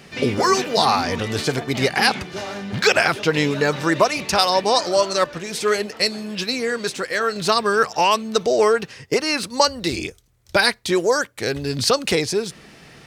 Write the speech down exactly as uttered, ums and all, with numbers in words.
worldwide on the Civic Media app. Good afternoon, everybody. Todd Albaugh, along with our producer and engineer, Mister Aaron Zommer, on the board. It is Monday. Back to work, and in some cases,